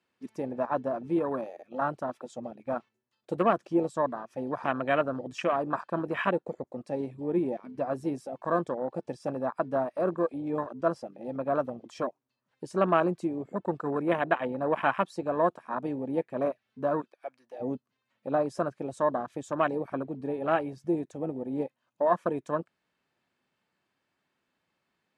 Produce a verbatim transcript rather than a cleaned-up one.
jirteen idaacadda V O A laanta afka Soomaaliga. Toddobaadkii la soo dhaafay waxaa magaalada Muqdisho ay maxkamadii xarig ku xukuntay wariye Cabdicasiis Koronto oo ka tirsan idaacadda Ergo iyo Dalsan ee magaalada Muqdisho. Isla maalintii uu xukunka wariyaha dhacayna waxaa xabsiga loo taxaabay wariye kale Daawud Cabdi Daawud. Ilaa sanadkii la soo dhaafay Soomaaliya waxaa lagu diray ilaa siddeed iyo toban wariye oo afar iyo toban